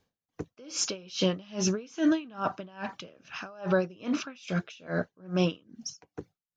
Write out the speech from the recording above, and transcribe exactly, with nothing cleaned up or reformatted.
This station has recently not been active, however the infrastructure remains.